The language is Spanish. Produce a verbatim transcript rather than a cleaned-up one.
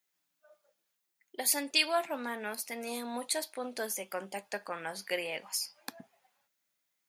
Los antiguos romanos tenían muchos puntos de contacto con los griegos.